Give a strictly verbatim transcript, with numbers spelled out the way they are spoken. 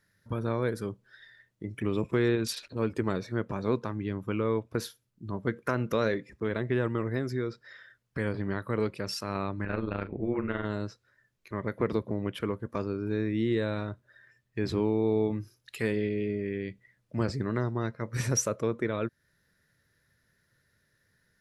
pasado eso. Incluso pues la última vez que me pasó también fue lo, pues no fue tanto de que tuvieran que llevarme a urgencias, pero sí me acuerdo que hasta meras lagunas, que no recuerdo como mucho lo que pasó ese día, eso que como hacían una hamaca, pues hasta todo tirado al